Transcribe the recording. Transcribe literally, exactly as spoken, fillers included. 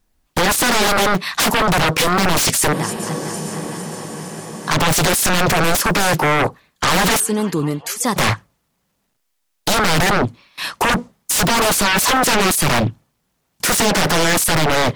열살 아이는 학원비로 백만 원씩 쓴다. 아버지가 쓰는 돈은 소비이고 아이가 쓰는 돈은 투자다. 이 말은 곧 집안에서 성장할 사람, 투자받아야 할 사람을